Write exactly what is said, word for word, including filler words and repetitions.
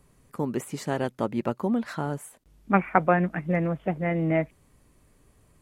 قم باستشارة طبيبكم الخاص. مرحبا وأهلا وسهلا.